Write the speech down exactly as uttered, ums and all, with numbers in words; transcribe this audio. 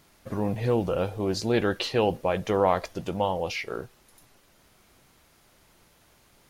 Brunhilde, who is later killed by Durok the Demolisher.